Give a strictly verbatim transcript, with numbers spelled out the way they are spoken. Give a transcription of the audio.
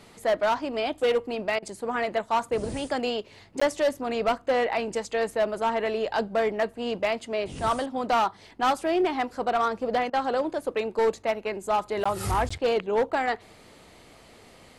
सरबराही में टे रुकनी बेंच सुभाणे दरख्वास्त ॿुधणी कंदी। जस्टिस मुनीब अख्तर ऐं जस्टिस मुज़ाहिर अली अकबर नक़वी बेंच में शामिल हूंदा। नाज़रीन, अहम ख़बर खे ॿुधाईंदा हलूं त सुप्रीम कोर्ट तहरीक इंसाफ़ जे लॉन्ग मार्च खे रोकण